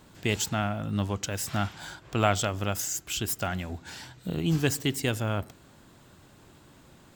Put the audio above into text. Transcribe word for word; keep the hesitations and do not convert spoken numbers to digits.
bezpieczna, nowoczesna plaża wraz z przystanią. Inwestycja za